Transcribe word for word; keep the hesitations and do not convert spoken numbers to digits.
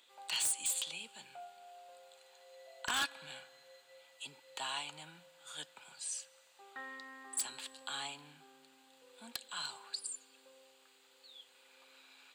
Das ist Leben. Atme in deinem Rhythmus, sanft ein und aus.